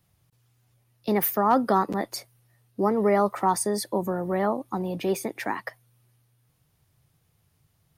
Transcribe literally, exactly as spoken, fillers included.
In a frog gauntlet, one rail crosses over a rail on the adjacent track.